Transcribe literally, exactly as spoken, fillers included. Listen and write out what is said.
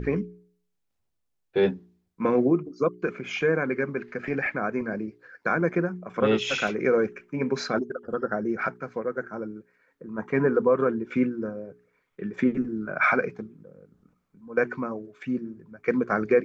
فين؟ فين؟ موجود بالظبط في الشارع اللي جنب الكافيه اللي احنا قاعدين عليه. تعالى كده افرجك عليه، ماشي. ايه رايك تيجي نبص عليه كده، افرجك عليه، حتى افرجك على ال- المكان اللي بره اللي فيه ال- اللي فيه ال- حلقة ال- الملاكمة، وفيه المكان بتاع الجري.